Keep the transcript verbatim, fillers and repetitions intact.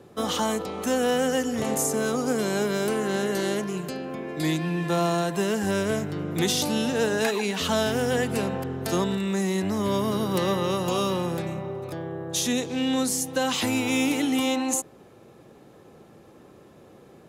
حتى الثواني من بعدها مش لاقي حاجة طمناني، شيء مستحيل ينسى.